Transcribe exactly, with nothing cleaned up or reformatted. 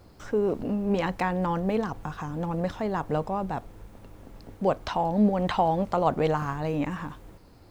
คือมีอาการนอนไม่หลับอะค่ะนอนไม่ค่อยหลับแล้วก็แบบปวดท้องมวนท้องตลอดเวลาอะไรอย่างเงี้ยค่ะ